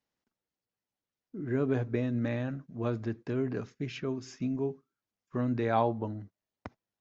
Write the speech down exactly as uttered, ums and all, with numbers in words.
"Rubber Band Man" was the third official single from the album.